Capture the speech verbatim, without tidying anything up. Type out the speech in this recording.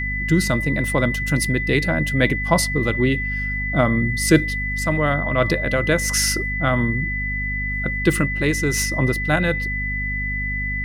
do something and for them to transmit data and to make it possible that we um, sit somewhere on our de- at our desks um, at different places on this planet